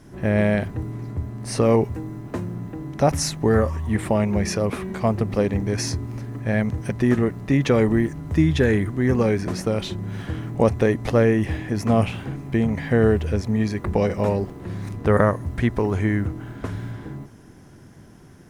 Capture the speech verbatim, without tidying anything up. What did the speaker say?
Uh, so that's where you find myself contemplating this. Um, a D J, re- D J realizes that what they play is not being heard as music by all. There are people who